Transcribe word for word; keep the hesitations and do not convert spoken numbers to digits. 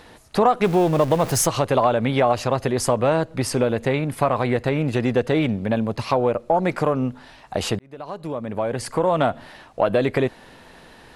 تراقب منظمة الصحة العالمية عشرات الإصابات بسلالتين فرعيتين جديدتين من المتحور أوميكرون الشديد العدوى من فيروس كورونا، وذلك